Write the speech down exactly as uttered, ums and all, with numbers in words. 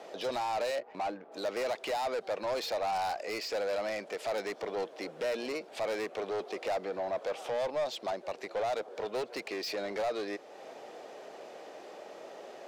ragionare, ma la vera chiave per noi sarà essere veramente, fare dei prodotti belli, fare dei prodotti che abbiano una performance, ma in particolare prodotti che siano in grado di